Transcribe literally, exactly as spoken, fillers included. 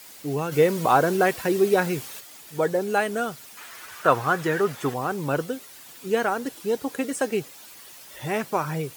उहा गेम ॿारनि लाइ ठाही वई आहे, वॾनि लाइ न। तव्हां जहिड़ो जुवान मर्दु इहा रांदि कीअं थो खेॾे सघे? हैफ़ आहे।